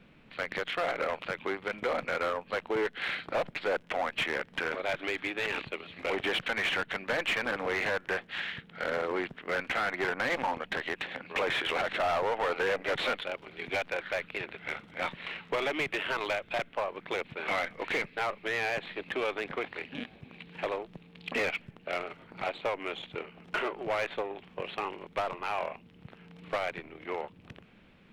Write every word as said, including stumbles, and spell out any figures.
I think that's right. I don't think we've been doing that. I don't think we're up to that point yet. Uh, well, that may be the answer, Mister President. We just finished our convention, and we had, uh, uh, we've been trying to get our name on the ticket in right. places like Iowa where they haven't got sense. That one. You got that back in. Yeah. Well, let me handle that, that part with Cliff then. All right, okay. Now, may I ask you two other things quickly? Hello? Yes. Uh, I saw Mister Weissel for some about an hour Friday in New York.